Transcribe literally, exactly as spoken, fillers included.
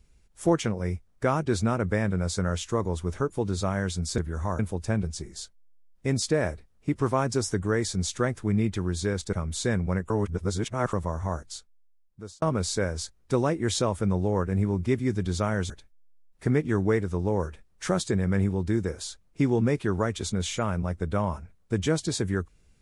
Fortunately, God does not abandon us in our struggles with hurtful desires and sinful heart sinful tendencies. Instead, He provides us the grace and strength we need to resist and sin when it grows the desire of our hearts. The psalmist says, "Delight yourself in the Lord and He will give you the desires of it." Commit your way to the Lord, trust in Him and He will do this. He will make your righteousness shine like the dawn, the justice of your